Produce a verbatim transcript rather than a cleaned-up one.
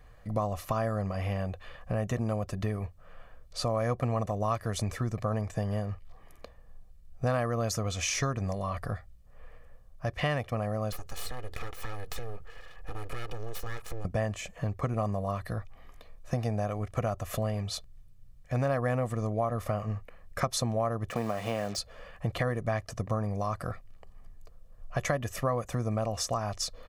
big ball of fire in my hand, and I didn't know what to do. So I opened one of the lockers and threw the burning thing in. Then I realized there was a shirt in the locker. I panicked when I realized that the shirt had caught fire too, and I grabbed a loose lock from the bench and put it on the locker, thinking that it would put out the flames. And then I ran over to the water fountain, cupped some water between my hands, and carried it back to the burning locker. I tried to throw it through the metal slats,